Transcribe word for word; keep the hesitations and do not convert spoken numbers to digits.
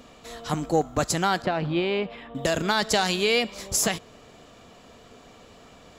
हमको बचना चाहिए, डरना चाहिए, सह